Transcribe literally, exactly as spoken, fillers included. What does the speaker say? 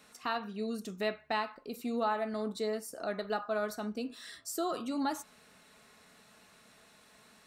have used Webpack if you are a Node.js uh, developer or something. So you must